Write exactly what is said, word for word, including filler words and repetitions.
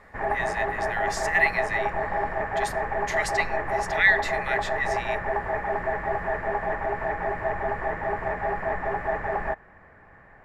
Is it, is there a setting? Is he just trusting his tire too much? Is he...